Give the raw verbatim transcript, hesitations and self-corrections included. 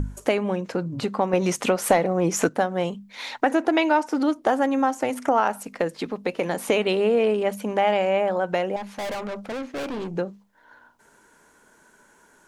Gostei muito de como eles trouxeram isso também. Mas eu também gosto do- das animações clássicas, tipo Pequena Sereia, Cinderela, Bela e a Fera é o meu preferido.